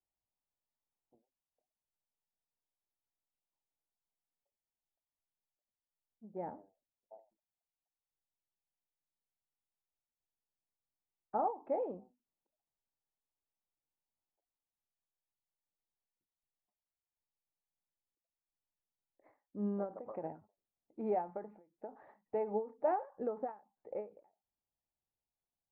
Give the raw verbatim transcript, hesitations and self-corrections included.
Ya. Ah, ok. No te creo. Ya, perfecto. ¿Te gusta? O sea, eh,